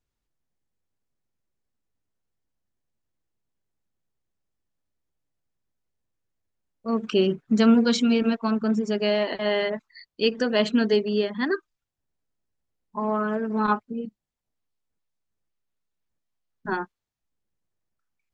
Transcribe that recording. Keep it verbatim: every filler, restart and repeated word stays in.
Okay. Jammu Kashmir में कौन कौन सी जगह है? एक तो वैष्णो देवी है है ना? और वहाँ पे, हाँ,